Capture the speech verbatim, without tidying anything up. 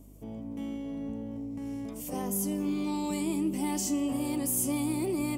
Faster than the wind, passion innocent.